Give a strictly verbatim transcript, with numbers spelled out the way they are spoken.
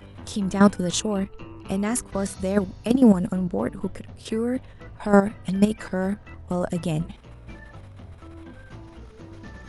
came down to the shore and asked was there anyone on board who could cure her and make her well again.